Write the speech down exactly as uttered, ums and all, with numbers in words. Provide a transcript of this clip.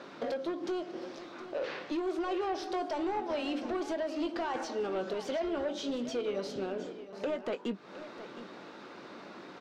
Это тут ты и узнаешь что-то новое и в позе развлекательного, то есть реально очень интересно. Это и